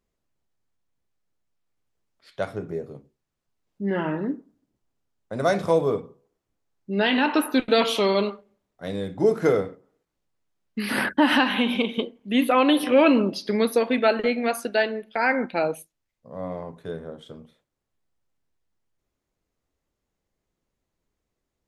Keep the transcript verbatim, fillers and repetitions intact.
Stachelbeere. Nein. Eine Weintraube. Nein, hattest du doch schon. Eine Gurke. Nein, die ist auch nicht rund. Du musst auch überlegen, was zu deinen Fragen passt. Ah, okay, ja, stimmt.